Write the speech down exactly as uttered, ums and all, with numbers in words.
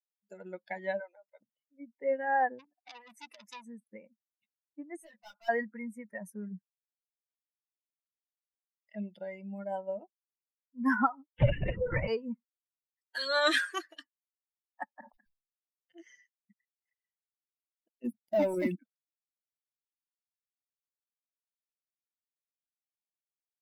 lo callaron aparte. Literal. A ver si cachas este. ¿Quién es el papá del príncipe azul? ¿El rey morado? No, el rey. Ah. Está bueno.